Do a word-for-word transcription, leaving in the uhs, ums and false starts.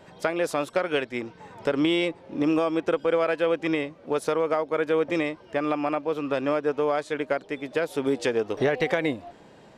चांगले संस्कार घडतील तर मी निमगाव मित्र परिवाराच्या वतीने व सर्व गावकऱ्याच्या वतीने त्यांना मनापासून धन्यवाद देतो व आषाढी कार्तिकीच्या शुभेच्छा देतो। या ठिकाणी